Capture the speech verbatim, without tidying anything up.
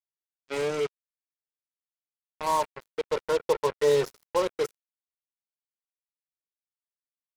Eh, no, pues, qué perfecto, porque se supone que